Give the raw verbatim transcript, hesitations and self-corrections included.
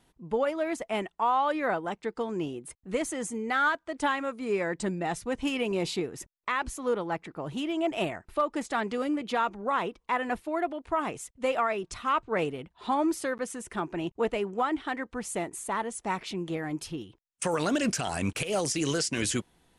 boilers, and all your electrical needs. This is not the time of year to mess with heating issues. Absolute Electrical Heating and Air, focused on doing the job right at an affordable price. They are a top-rated home services company with a one hundred percent satisfaction guarantee. For a limited time, K L Z listeners who